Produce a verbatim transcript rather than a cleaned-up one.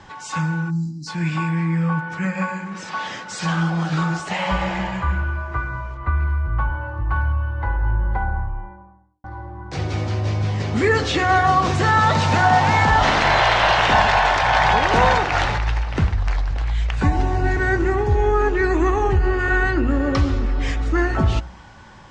Someone to hear your prayers, someone who's there. Virtual touch fire. Feeling I know when you're all alone. Flash.